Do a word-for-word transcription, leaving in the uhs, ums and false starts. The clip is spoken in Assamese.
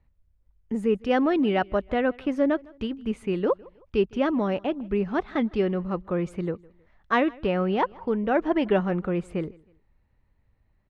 যেতিয়া মই নিৰাপত্তাৰক্ষীজনক টিপ দিছিলোঁ তেতিয়া মই এক বৃহৎ শান্তি অনুভৱ কৰিছিলোঁ আৰু তেওঁ ইয়াক সুন্দৰভাৱে গ্ৰহণ কৰিছিল।